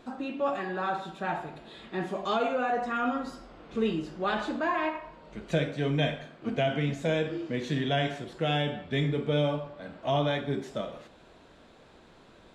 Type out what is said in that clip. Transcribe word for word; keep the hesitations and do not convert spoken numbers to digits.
people and lobster traffic. And for all you out-of-towners, please watch your back. Protect your neck. With that being said, make sure you like, subscribe, ding the bell, and all that good stuff.